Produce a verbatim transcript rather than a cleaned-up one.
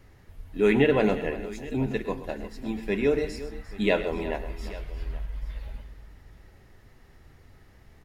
Lo inervan los nervios intercostales inferiores y abdominales.